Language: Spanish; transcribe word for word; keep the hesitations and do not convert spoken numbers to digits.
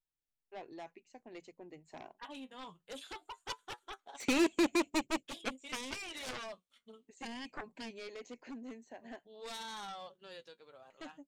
La, la pizza con leche condensada. Ay, no. Sí. ¿En serio? Sí, con piña y leche condensada. Wow. No, yo tengo que probarla.